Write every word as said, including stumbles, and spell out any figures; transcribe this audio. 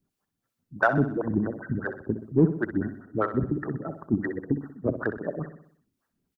Damit werden die Menschenrechte zurückgegeben, weil mittellos abgewertet, was das erst.